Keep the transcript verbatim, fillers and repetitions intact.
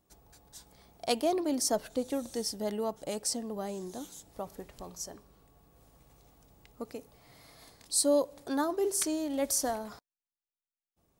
Again we will substitute this value of x and y in the profit function. Okay. So, now we will see, let us uh,